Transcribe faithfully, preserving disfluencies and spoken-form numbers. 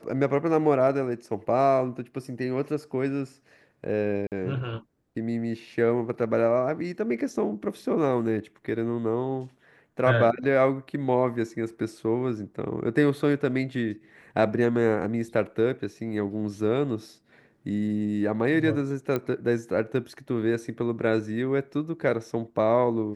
a minha própria namorada, ela é de São Paulo, então, tipo assim, tem outras coisas Aham. que me, me chamam pra trabalhar lá. E também questão profissional, né? Tipo, querendo ou não, É. trabalho é algo que move, assim, as pessoas. Então, eu tenho o sonho também de abrir a minha, a minha startup, assim, em alguns anos. E a maioria Aham. das, startu- das startups que tu vê, assim, pelo Brasil é tudo, cara, São Paulo,